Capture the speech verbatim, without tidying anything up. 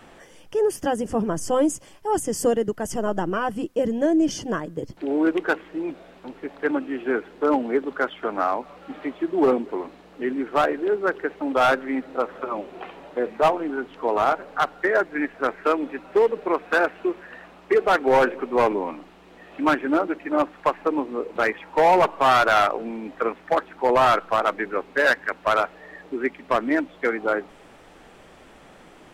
Quem nos traz informações é o assessor educacional da MAVE, Hernani Schneider. O Educacim é um sistema de gestão educacional em sentido amplo. Ele vai desde a questão da administração é, da unidade escolar até a administração de todo o processo pedagógico do aluno. Imaginando que nós passamos da escola para um transporte escolar, para a biblioteca, para os equipamentos que a unidade